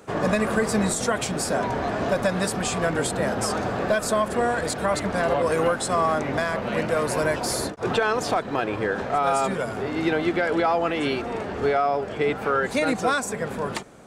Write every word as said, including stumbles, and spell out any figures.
And then it creates an instruction set that then this machine understands. That software is cross-compatible. It works on Mac, Windows, Linux. John, let's talk money here. Let's um, do that. You know, you guys, we all want to eat. We all paid for expensive. Can't eat plastic, unfortunately.